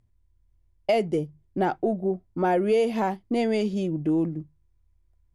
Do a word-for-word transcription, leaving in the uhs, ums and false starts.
ede na ụgụ ma rie ha n'enweghị ụda olu.